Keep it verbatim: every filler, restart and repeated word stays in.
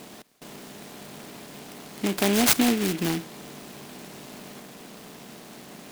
ну конечно видно